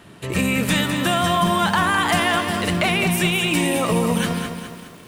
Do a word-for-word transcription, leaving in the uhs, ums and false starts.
Even though I am an eighteen-year-old